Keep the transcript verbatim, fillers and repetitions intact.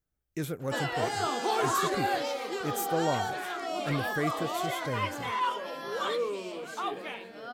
isn't what's important. It's the people. It's the lives and the faith that sustains them.